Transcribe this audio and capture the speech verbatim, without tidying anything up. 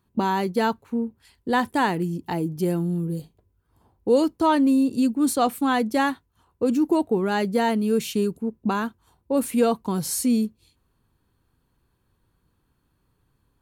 pa ajá kú látàrí àìjẹun rẹ̀. Òótọ́ ni igún sọ fún ajá, ojúkòkòrò ajá ni ó ṣe ikú pa á, ó fi ọkàn sí i.